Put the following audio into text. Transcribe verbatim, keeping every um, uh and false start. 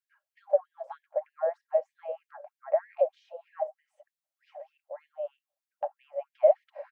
we only know one Oreos mostly brick and mortar, and she has this really, really amazing gift